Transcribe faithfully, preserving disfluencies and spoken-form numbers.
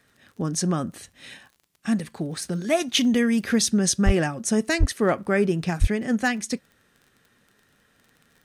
once a month. And of course, the legendary Christmas mail out. So thanks for upgrading, Catherine, and thanks to